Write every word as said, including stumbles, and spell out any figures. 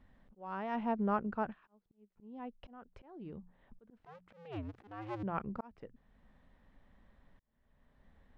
Why I have not got housemaid's knee I cannot tell you, but the fact remains that I have not got it.